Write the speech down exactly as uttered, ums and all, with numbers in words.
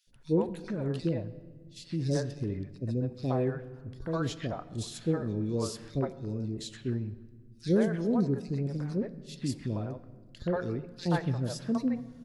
Woke to her again, she hesitated and then fired. The party shot was certainly was spiteful in the extreme. There's one good thing about it, she smiled. Partly, I can have something